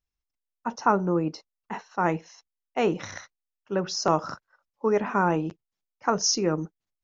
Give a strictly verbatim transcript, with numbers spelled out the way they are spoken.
Atalnwyd, effaith, eich, glywsoch, hwyrhau, calsiwm